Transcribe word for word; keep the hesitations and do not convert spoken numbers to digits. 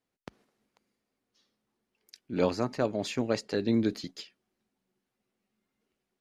Leurs interventions restent anecdotiques.